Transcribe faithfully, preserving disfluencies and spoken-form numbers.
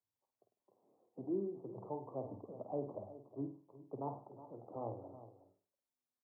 The news of the conquest of Acre reached Damascus and Cairo.